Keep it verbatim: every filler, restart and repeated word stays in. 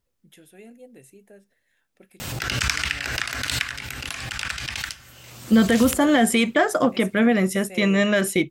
Yo soy alguien de citas porque yo no, no, no, no, no, ¿No te gustan las citas o qué es, preferencias tienen se, las citas?